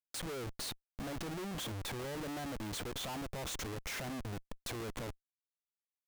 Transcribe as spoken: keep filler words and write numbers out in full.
These words made allusion to all the memories which Anne of Austria trembled to evoke.